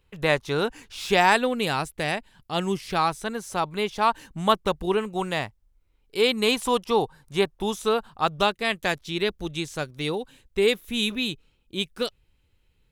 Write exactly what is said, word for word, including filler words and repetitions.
खेढै च शैल होने आस्तै अनुशासन सभनें शा म्हत्तवपूर्ण गुण ऐ। एह् नेईं सोचो जे तुस अद्धा घैंटा चिरें पुज्जी सकदे ओ ते फ्ही बी इक